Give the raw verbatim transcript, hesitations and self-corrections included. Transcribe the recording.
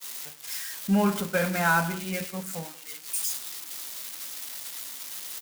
molto permeabili e profondi.